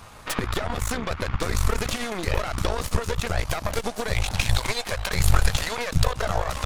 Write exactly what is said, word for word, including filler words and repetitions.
Te cheamă sâmbătă, doisprezece iunie, ora douăsprezece la etapa pe București și duminică, treisprezece iunie, tot de la ora